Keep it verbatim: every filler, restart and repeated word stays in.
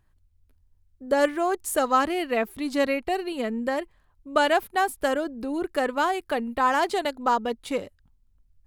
દરરોજ સવારે રેફ્રિજરેટરની અંદર બરફના સ્તરો દૂર કરવા એ કંટાળાજનક બાબત છે.